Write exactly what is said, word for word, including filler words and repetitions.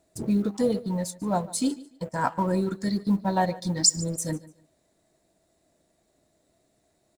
Bi urterekin eskua utzi eta hogei urterekin palarekin hasi nintzen.